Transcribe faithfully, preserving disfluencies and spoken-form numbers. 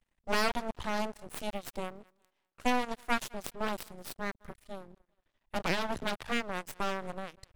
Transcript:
loud in the pines and cedars dim, clear in the freshness moist in the smoke perfume, and I with my comrades lie in the night.